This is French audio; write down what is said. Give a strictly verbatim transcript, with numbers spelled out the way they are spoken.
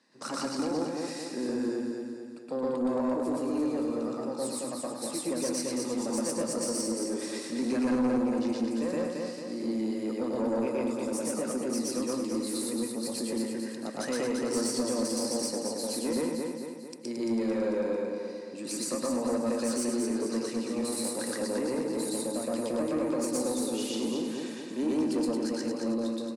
Pratiquement, euh, on doit ouvrir un compte sur Parcoursup, inscrire notre master, ça c'est légalement obligé de le faire, et on doit ouvrir notre master pour les étudiants qui souhaitent postuler. Après, les étudiants en licence sont postulés, et euh, je ne sais pas comment on va faire si les autres étudiants se sont présentés, ils ne sont pas qui ont la licence chez nous, mais ils ont très très bonne note.